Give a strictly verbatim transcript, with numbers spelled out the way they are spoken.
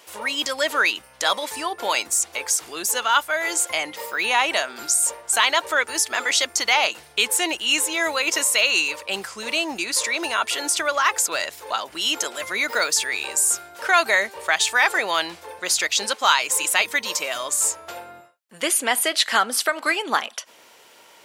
Free delivery, double fuel points, exclusive offers, and free items. Sign up for a Boost membership today. It's an easier way to save, including new streaming options to relax with while we deliver your groceries. Kroger, fresh for everyone. Restrictions apply. See site for details. This message comes from Greenlight.